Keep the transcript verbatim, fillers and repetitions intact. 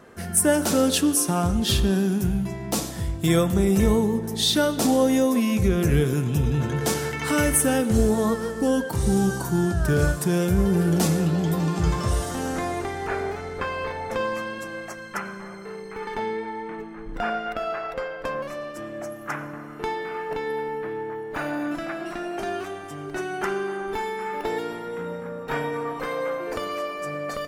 在何处藏身？有没有想过有一个人还在默默苦苦的等？